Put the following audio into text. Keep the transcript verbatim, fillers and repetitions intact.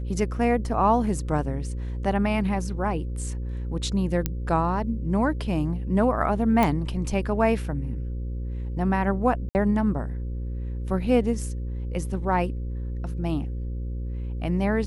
He declared to all his brothers that a man has rights, which neither God nor king nor other men can take away from him, no matter what their number. For his is the right of man, and there is